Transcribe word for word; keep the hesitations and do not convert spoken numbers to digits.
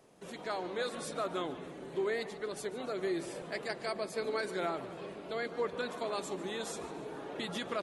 Ficar o mesmo cidadão doente pela segunda vez é que acaba sendo mais grave. Então é importante falar sobre isso, pedir para